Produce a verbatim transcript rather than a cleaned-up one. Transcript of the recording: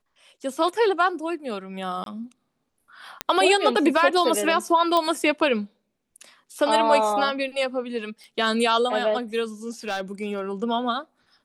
Ya salatayla ben doymuyorum ya. Ama Doymuyor yanına da biber dolması veya soğan dolması yaparım. Sanırım Aa. o ikisinden birini yapabilirim. Yani yağlama evet. yapmak biraz uzun sürer. Bugün yoruldum ama